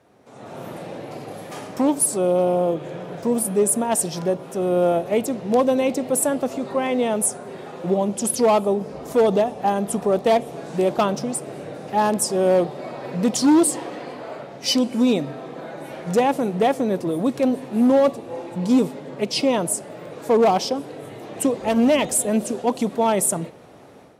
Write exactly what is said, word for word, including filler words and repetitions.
proves uh, proves this message that uh, eighty, more than eighty percent of Ukrainians want to struggle further and to protect their countries, and uh, the truth should win. Defin definitely, we cannot give a chance for Russia to annex and to occupy some